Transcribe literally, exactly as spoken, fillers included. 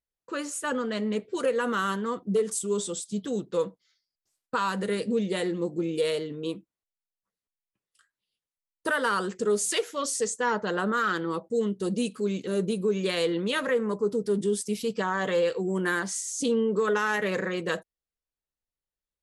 questa non è neppure la mano del suo sostituto, padre Guglielmo Guglielmi. Tra l'altro, se fosse stata la mano appunto di, di Guglielmi, avremmo potuto giustificare una singolare redazione